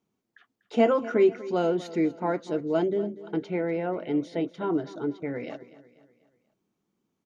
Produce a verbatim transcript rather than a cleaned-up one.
Kettle Creek flows through parts of London, Ontario and Saint Thomas, Ontario.